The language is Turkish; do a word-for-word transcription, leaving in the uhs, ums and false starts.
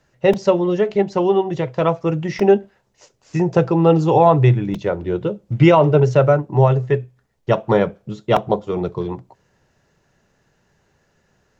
Hem savunacak hem savunulmayacak tarafları düşünün. Sizin takımlarınızı o an belirleyeceğim diyordu. Bir anda mesela ben muhalefet yapmaya yapmak zorunda kalıyorum.